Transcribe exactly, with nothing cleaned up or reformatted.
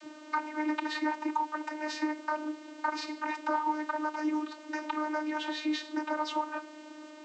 A nivel eclesiástico pertenece al arciprestazgo de Calatayud, dentro de la diócesis de Tarazona.